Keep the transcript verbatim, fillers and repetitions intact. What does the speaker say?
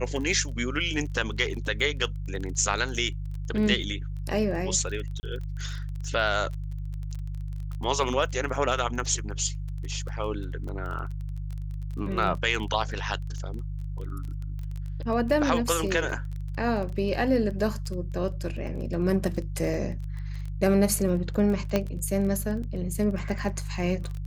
يعرفونيش وبيقولوا لي انت جاي انت جاي جد لان انت زعلان ليه؟ انت متضايق ليه؟ ايوه ايوه بص عليه قلت ف معظم الوقت يعني بحاول ادعم نفسي بنفسي، مش بحاول ان انا ان انا ابين ضعفي لحد، فاهمه؟ هو الدعم بحاول قدر النفسي الامكان. اه بيقلل الضغط والتوتر، يعني لما انت بت الدعم النفسي لما بتكون محتاج انسان، مثلا الانسان بيحتاج حد في حياته